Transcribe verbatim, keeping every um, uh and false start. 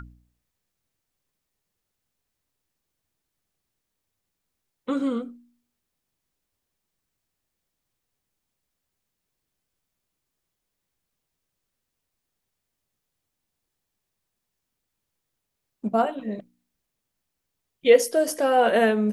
Ujú. Vale. ¿Y esto está em,